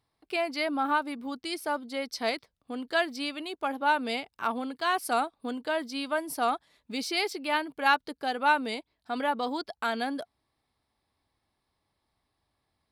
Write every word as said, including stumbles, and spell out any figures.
केँ जे महाविभूतिसब जे छथि हुनकर जीवनी पढ़बामे आ हुनकासँ हुनकर जीवनसँ विशेष ज्ञान प्राप्त करबामे हमरा बहुत आनन्द